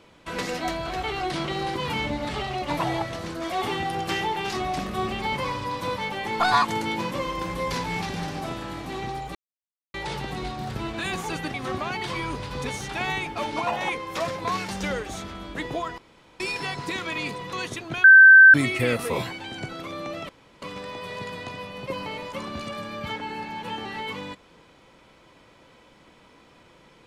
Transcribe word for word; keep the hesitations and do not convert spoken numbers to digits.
This is the reminding you to stay away from monsters. Report lead activity. Be careful.